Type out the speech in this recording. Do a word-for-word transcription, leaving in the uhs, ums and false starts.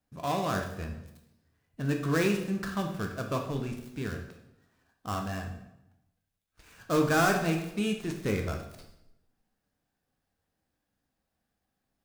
of all our sins, and the grace and comfort of the Holy Spirit. Amen. O God, make speed to save us.